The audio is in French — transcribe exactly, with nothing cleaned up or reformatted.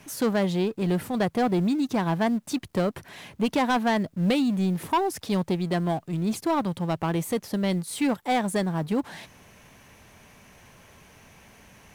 Sauvager est le fondateur des mini-caravanes Tip Top, des caravanes made in France qui ont évidemment une histoire dont on va parler cette semaine sur R Z N Radio.